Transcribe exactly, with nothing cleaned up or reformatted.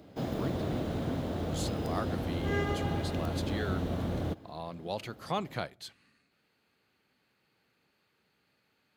Cinematography was released last year on Walter Cronkite.